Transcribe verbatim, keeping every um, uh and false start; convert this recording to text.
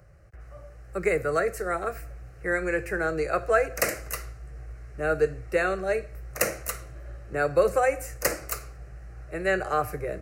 Okay, the lights are off. Here I'm going to turn on the up light. Now the down light. Now both lights. And then off again.